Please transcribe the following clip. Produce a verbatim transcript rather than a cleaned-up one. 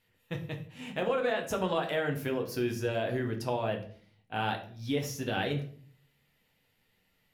And what about someone like Aaron Phillips, who's uh, who retired uh, yesterday?